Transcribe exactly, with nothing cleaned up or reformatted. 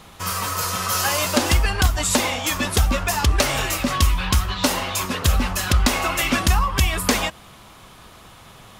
I ain't believing all the shit you've been talking about me. I ain't believing all the shit you've been talking about me. Don't even know me and singing.